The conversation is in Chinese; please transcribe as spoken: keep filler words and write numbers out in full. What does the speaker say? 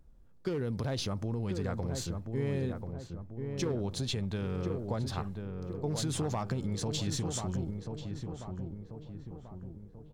个人不太喜欢波伦威这家公司，因为就我之前的观察，公司说法跟营收其实是有出入。